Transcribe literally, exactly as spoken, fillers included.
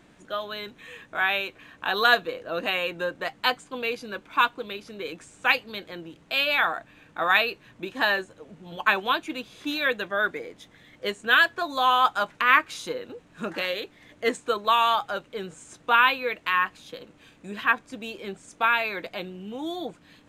going, right? I love it, okay? The, the exclamation, the proclamation, the excitement in the air, all right? Because I want you to hear the verbiage. It's not the law of action, okay? It's the law of inspired action. You have to be inspired and move